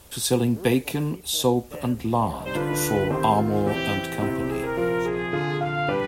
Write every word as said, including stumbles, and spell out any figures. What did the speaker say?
to selling bacon, soap and lard for Armour and Company.